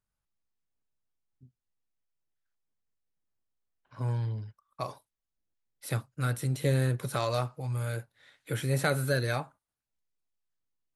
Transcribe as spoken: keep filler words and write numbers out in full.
嗯，好，行，那今天不早了，我们有时间下次再聊。